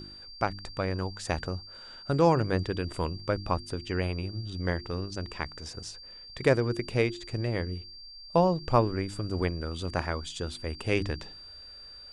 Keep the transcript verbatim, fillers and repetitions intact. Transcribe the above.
backed by an oak settle, and ornamented in front by pots of geraniums, myrtles, and cactuses, together with a caged canary, all probably from the windows of the house just vacated.